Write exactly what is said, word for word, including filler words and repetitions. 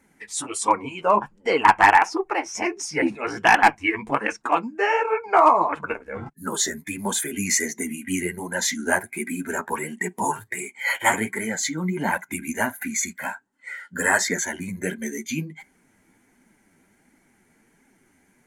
Su sonido delatará su presencia y nos dará tiempo de escondernos. Nos sentimos felices de vivir en una ciudad que vibra por el deporte, la recreación y la actividad física. Gracias al Inder Medellín,